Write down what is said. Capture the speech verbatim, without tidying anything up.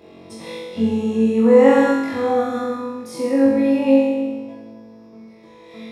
He will come to me.